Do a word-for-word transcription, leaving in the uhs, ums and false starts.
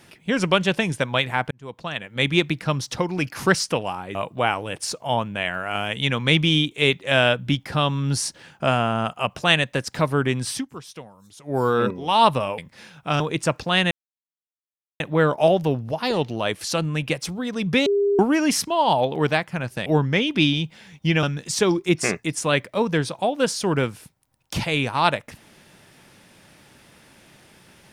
Here's a bunch of things that might happen to a planet. Maybe it becomes totally crystallized uh, while it's on there. Uh, you know, maybe it uh, becomes uh, a planet that's covered in superstorms or mm. lava. Uh, it's a planet where all the wildlife suddenly gets really big or really small or that kind of thing. Or maybe, you know, so it's mm. it's like, oh, there's all this sort of chaotic